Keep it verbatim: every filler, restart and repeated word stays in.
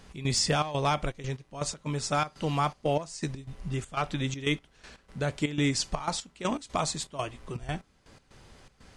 inicial lá para que a gente possa começar a tomar posse de, de fato e de direito daquele espaço, que é um espaço histórico, né?